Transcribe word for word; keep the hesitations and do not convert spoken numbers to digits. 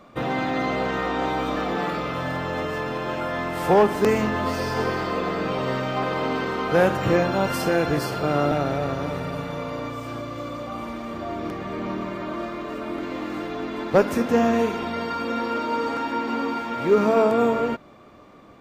For things that cannot satisfy, but today you heard